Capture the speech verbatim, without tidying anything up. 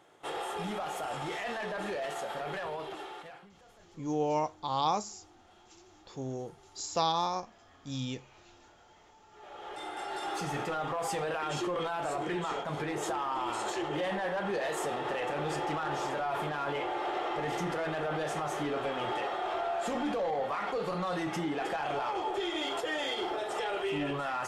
Divas di N W S per la prima volta. Your ass to Sai. Sì, settimana prossima verrà incoronata la prima campionessa di N W S, mentre tra due settimane ci sarà la finale per il titolo N W S maschile, ovviamente. Subito va col torneo di T, la Carla, su una